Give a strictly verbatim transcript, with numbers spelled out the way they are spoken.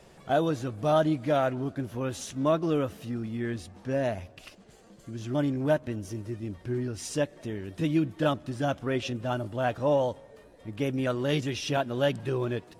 I was a bodyguard working for a smuggler a few years back. He was running weapons into the Imperial sector until you dumped his operation down a black hole and gave me a laser shot in the leg doing it.